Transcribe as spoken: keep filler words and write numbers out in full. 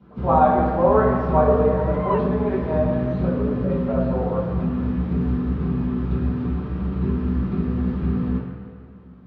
Flag is lowering slightly and then pushing it again to move a vessel or